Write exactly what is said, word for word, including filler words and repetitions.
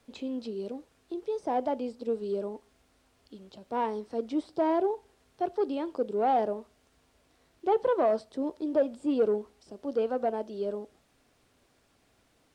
Cingiru, in piensada di sdruviru, in ciapà in fe giusteru, per pudi anco drueru. Dal provostu in dei ziru, sapudeva banadiru.